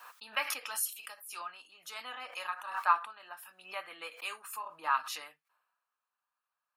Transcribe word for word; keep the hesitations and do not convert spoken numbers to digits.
In vecchie classificazioni il genere era trattato nella famiglia delle Euphorbiaceae.